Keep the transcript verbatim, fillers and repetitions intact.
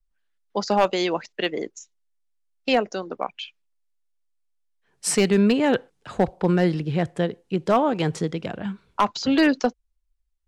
Och så har vi åkt bredvid. Helt underbart. Ser du mer hopp och möjligheter idag än tidigare? Absolut att